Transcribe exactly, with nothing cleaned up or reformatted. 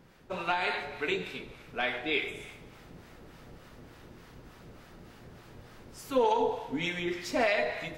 Light blinking like this. So we will check the